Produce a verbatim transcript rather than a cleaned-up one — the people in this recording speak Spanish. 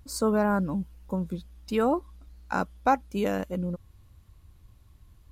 soberano convirtió a Partia en una